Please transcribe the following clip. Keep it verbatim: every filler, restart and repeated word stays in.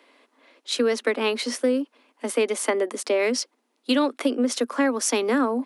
she whispered anxiously as they descended the stairs. "You don't think Mister Clare will say no?"